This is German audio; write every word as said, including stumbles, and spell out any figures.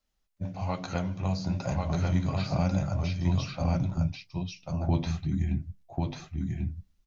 Ein paar Krempler sind ein häufiger Schaden an Stoßstangen, Kotflügeln, Kotflügeln.